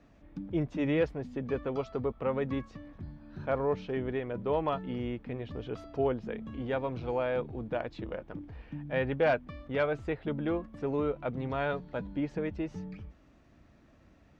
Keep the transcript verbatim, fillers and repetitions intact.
интересности для того, чтобы проводить хорошее время дома и, конечно же, с пользой. И я вам желаю удачи в этом. Ребят, я вас всех люблю, целую, обнимаю, подписывайтесь.